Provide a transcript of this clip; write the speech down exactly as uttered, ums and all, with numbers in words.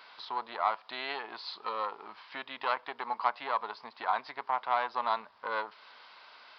So, die AfD ist äh, für die direkte Demokratie, aber das ist nicht die einzige Partei, sondern äh,